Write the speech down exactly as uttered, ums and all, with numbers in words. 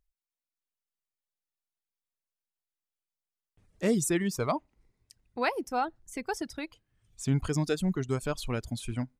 Hey, salut, ça va? Ouais, et toi? C'est quoi ce truc? C'est une présentation que je dois faire sur la transfusion.